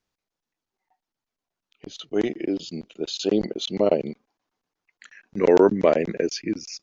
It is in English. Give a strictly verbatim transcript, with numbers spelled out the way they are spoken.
His way isn't the same as mine, nor mine as his.